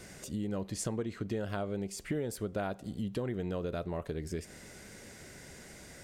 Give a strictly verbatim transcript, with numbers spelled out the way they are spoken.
You know, to somebody who didn't have an experience with that, you don't even know that that market exists.